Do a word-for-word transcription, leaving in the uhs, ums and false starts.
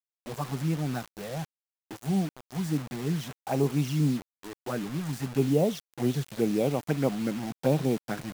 on va revenir en arrière. Vous, vous êtes belge, à l'origine wallon, vous êtes de Liège? Oui, je suis de Liège. En fait, mon, mon père est arrivé